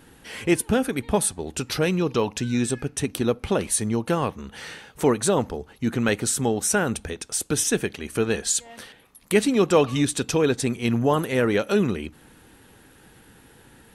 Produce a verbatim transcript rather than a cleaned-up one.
It's perfectly possible to train your dog to use a particular place in your garden. For example, you can make a small sand pit specifically for this. Getting your dog used to toileting in one area only